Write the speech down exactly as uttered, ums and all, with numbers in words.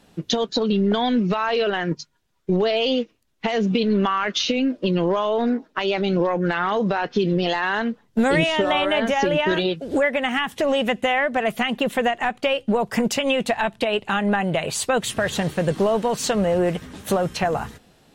totally non-violent way has been marching in Rome. I am in Rome now, but in Milan, Maria in Elena Delia, we're going to have to leave it there, but I thank you for that update. We'll continue to update on Monday. Spokesperson for the Global Samud Flotilla.